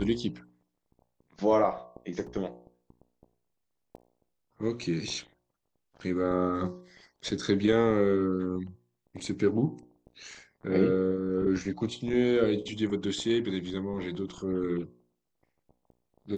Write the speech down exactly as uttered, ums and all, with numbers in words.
de l'équipe. Voilà, exactement. Ok. Et ben, c'est très bien, euh, monsieur Pérou. Oui. Euh, je vais continuer à étudier votre dossier. Bien évidemment, j'ai d'autres euh,